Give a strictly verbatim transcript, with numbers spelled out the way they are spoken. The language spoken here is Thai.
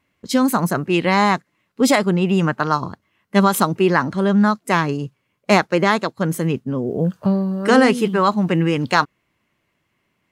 ช่วง สองถึงสาม ปีแรกผู้ชายคนนี้ดีมาตลอดแต่พอสองปีหลังเขาเริ่มนอกใจแอบไปได้กับคนสนิทหนูก็เลยคิดไปว่าคงเป็นเวรกรรม